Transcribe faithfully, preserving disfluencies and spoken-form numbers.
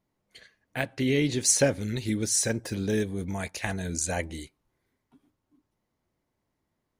At the age of seven he was sent to live with Moicano Zaghi.